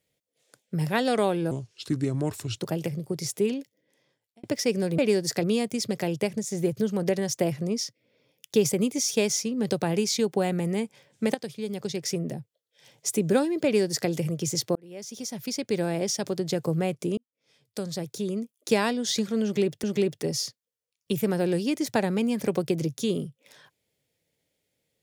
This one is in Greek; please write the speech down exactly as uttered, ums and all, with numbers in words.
Μεγάλο ρόλο στη διαμόρφωση του καλλιτεχνικού της στυλ έπαιξε η γνωριμία περίοδο της καμία της με καλλιτέχνες της διεθνούς μοντέρνας τέχνης και η στενή της σχέση με το Παρίσι όπου έμενε μετά το χίλια εννιακόσια εξήντα. Στην πρώιμη περίοδο της καλλιτεχνικής της πορείας είχε σαφείς επιρροές από τον Τζακομέτη, τον Ζακίν και άλλους σύγχρονους γλύπτες. Η θεματολογία της παραμένει ανθρωποκεντρική,